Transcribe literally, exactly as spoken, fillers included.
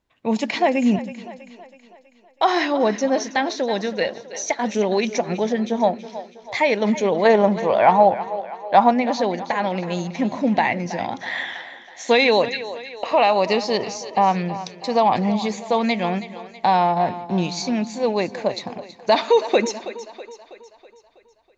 我就看到一个影子，哎呀，我真的是当时我就给吓住了。我一转过身之后，他也愣住了，我也愣住了。然后，然后那个时候我就大脑里面一片空白，你知道吗？所以我后来我就是嗯，就在网上去搜那种呃女性自慰课程，然后我就